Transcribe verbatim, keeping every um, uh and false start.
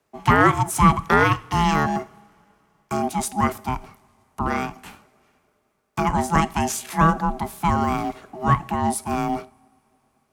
David said I am, and just left it blank. And it was like they struggled to fill in what goes in